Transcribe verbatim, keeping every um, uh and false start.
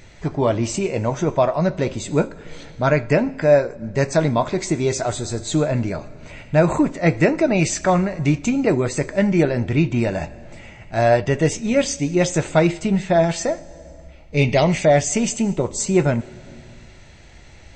koalisie en nog so 'n paar ander plekkies ook, maar ek dink uh, dit sal die maklikste wees as ons dit so indeel. Nou goed, ek dink 'n mens kan die tiende hoofstuk indeel in drie dele. Uh, dit is eers die eerste vyftien verse en dan vers sestien tot sewentien